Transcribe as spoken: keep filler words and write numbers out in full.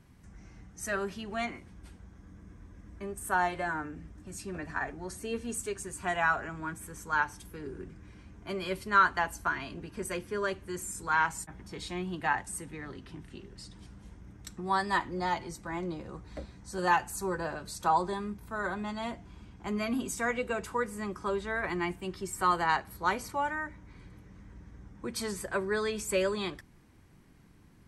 So he went inside um, his humid hide. We'll see if he sticks his head out and wants this last food. And if not, that's fine, because I feel like this last repetition, he got severely confused. One, that net is brand new, so that sort of stalled him for a minute. And then he started to go towards his enclosure, and I think he saw that fly swatter, which is a really salient